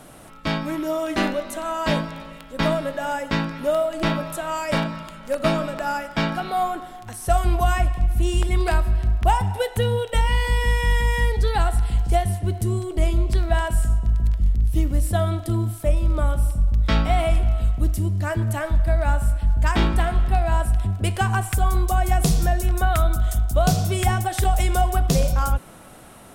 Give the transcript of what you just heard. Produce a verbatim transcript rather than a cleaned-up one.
We know you were tired, you're gonna die. Know you were tired, you're gonna die. Come on, a son boy, feeling rough, but we're too dangerous. Yes, we're too dangerous. Feel we sound too famous. Hey, we're too cantankerous, cantankerous. Because a son boy a smelly mom, but we are gonna show him how we play our